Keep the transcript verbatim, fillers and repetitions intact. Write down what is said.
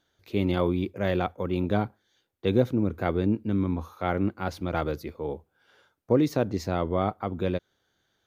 ኬንያዊ ራይላ ኦዲንጋ ደገፍ ንምርካብን ንምምኽኻርን ኣስመራ በፂሑ ፖሊስ ኣዲስ ኣበባ ኣብ ገለ